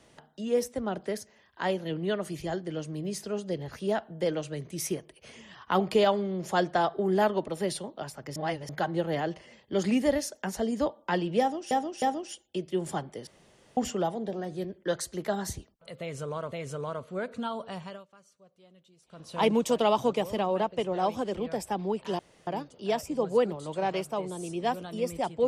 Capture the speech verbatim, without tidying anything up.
Y este martes hay reunión oficial de los ministros de energía de los veintisiete. Aunque aún falta un largo proceso hasta que se haya un cambio real, los líderes han salido aliviados y triunfantes. Ursula von der Leyen lo explicaba así. Hay mucho trabajo que hacer ahora, pero la hoja de ruta está muy clara y ha sido bueno lograr esta unanimidad y este apoyo.